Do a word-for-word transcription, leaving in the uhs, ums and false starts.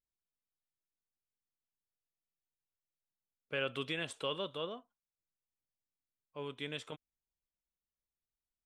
Pero tú tienes todo, todo, o tienes como...